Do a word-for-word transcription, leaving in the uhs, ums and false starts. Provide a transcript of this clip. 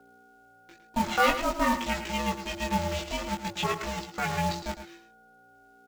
The Federal Campaign of Freedom meeting with the Japanese Prime Minister